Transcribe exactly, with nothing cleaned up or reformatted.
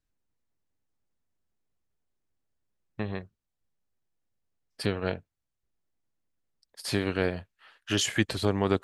Mhm. C'est vrai, c'est vrai. Je suis totalement d'accord.